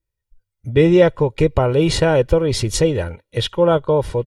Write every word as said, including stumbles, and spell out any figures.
Bediako Kepa Leiza etorri zitzaidan, eskolako foto